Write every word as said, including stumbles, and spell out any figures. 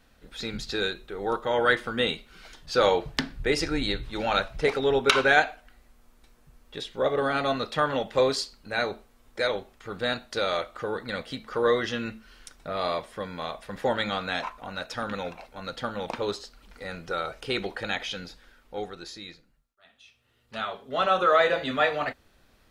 seems to, to work all right for me. So basically you, you want to take a little bit of that, just rub it around on the terminal post. That'll that'll prevent uh, you know keep corrosion uh, from uh, from forming on that on that terminal on the terminal post and uh, cable connections over the season. Now, one other item you might want to